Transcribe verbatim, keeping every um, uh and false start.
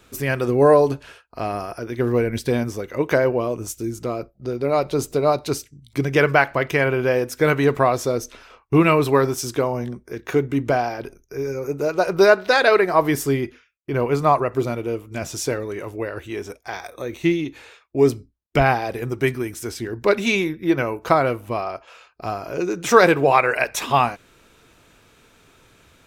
it's the end of the world. Uh, I think everybody understands, like, okay, well, this is not, they're not just, they're not just going to get him back by Canada Day. It's going to be a process. Who knows where this is going? It could be bad. Uh, that, that, that outing, obviously, you know, is not representative necessarily of where he is at. Like, he was bad in the big leagues this year, but he, you know, kind of uh, uh, treaded water at times.